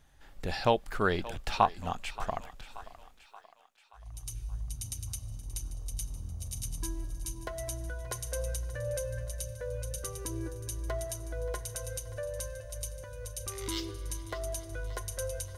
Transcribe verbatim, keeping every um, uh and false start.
to help create a top-notch product.